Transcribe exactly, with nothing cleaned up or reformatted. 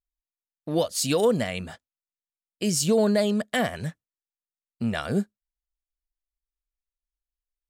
What's your name? Is your name Anne? No.